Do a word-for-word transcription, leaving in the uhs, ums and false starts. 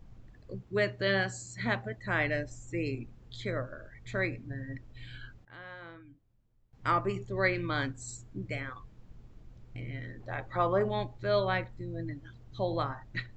with this hepatitis C cure treatment, um, I'll be three months down, and I probably won't feel like doing a whole lot.